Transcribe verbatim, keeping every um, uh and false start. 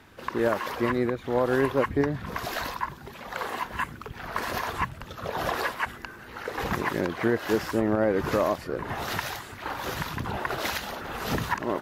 See how skinny this water is up here? We're gonna drift this thing right across it.